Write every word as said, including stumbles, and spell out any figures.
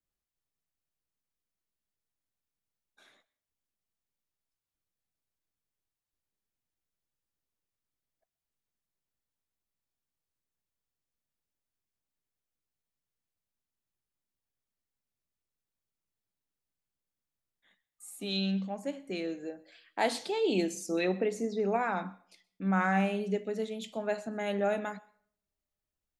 Sim, com certeza. Acho que é isso. Eu preciso ir lá, mas depois a gente conversa melhor e marca.